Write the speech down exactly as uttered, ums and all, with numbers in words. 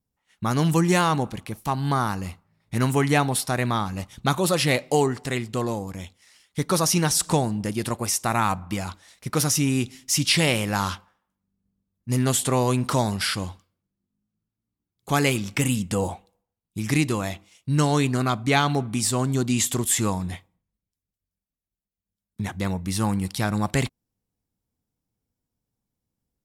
Ma non vogliamo perché fa male e non vogliamo stare male. Ma cosa c'è oltre il dolore? Che cosa si nasconde dietro questa rabbia? Che cosa si, si cela nel nostro inconscio? Qual è il grido? Il grido è: noi non abbiamo bisogno di istruzione. Ne abbiamo bisogno, è chiaro, ma perché?